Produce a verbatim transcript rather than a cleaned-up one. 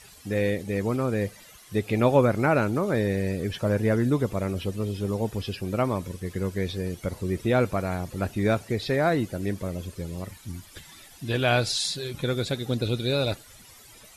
de, de bueno, de, de que no gobernaran, ¿no? Eh, Euskal Herria Bildu, que para nosotros desde luego pues es un drama, porque creo que es eh, perjudicial para la ciudad que sea y también para la sociedad navarra. De las, eh, creo que saqué cuentas otro día, de las